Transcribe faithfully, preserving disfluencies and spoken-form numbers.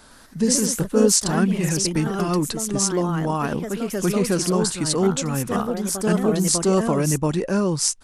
This is the first time he has been out this long while, for he has lost his old driver and wouldn't stir for anybody else.